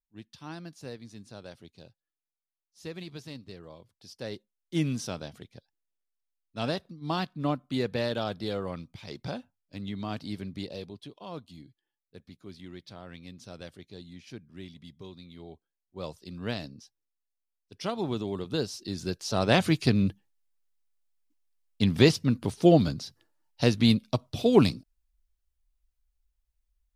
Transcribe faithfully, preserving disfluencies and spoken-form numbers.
retirement savings in South Africa, seventy percent thereof to stay in South Africa. Now, that might not be a bad idea on paper, and you might even be able to argue that because you're retiring in South Africa, you should really be building your wealth in rands. The trouble with all of this is that South African investment performance has been appalling.